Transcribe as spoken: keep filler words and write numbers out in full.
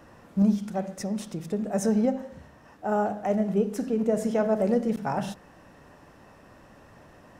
nicht traditionsstiftend. Also hier äh, einen Weg zu gehen, der sich aber relativ rasch